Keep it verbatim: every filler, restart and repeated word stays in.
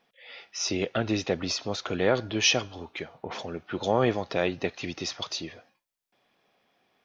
C'est un des établissements scolaires de Sherbrooke, offrant le plus grand éventail d'activités sportives.